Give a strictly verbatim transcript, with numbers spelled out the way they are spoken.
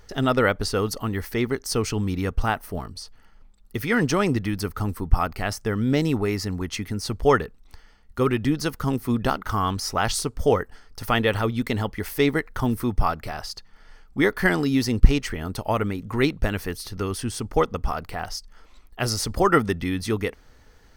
and other episodes on your favorite social media platforms. If you're enjoying the Dudes of Kung Fu podcast, there are many ways in which you can support it. Go to dudesofkungfu.com slash support to find out how you can help your favorite Kung Fu podcast. We are currently using Patreon to automate great benefits to those who support the podcast. As a supporter of the Dudes, you'll get